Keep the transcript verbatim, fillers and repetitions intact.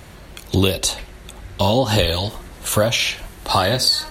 Lit. All hail, fresh, pious,